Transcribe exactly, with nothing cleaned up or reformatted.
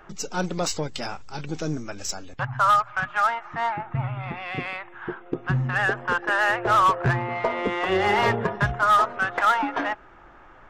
አንድ ማስታወቂያ አድምጠን እንመለሳለን